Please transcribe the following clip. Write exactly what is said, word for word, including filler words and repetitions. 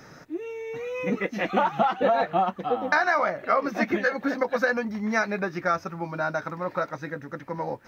Anyway, I was thinking that because my cousin and Yin and the Jicasa to woman and I can look like a second to come over.